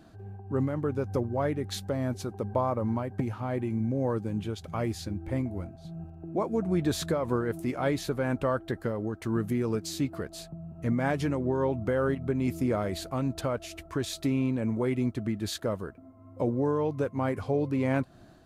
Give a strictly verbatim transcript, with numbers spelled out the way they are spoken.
Remember that the white expanse at the bottom might be hiding more than just ice and penguins. What would we discover if the ice of Antarctica were to reveal its secrets? Imagine a world buried beneath the ice, untouched, pristine, and waiting to be discovered. A world that might hold the answers